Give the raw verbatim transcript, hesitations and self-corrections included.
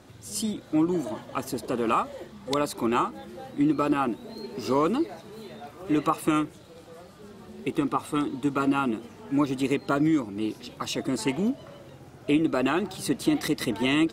Si on l'ouvre à ce stade-là, voilà ce qu'on a. Une banane jaune. Le parfum est un parfum de banane, moi je dirais pas mûr, mais à chacun ses goûts. Et une banane qui se tient très très bien.